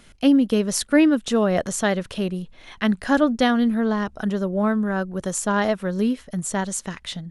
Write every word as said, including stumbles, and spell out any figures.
Amy gave a scream of joy at the sight of Katie and cuddled down in her lap under the warm rug with a sigh of relief and satisfaction.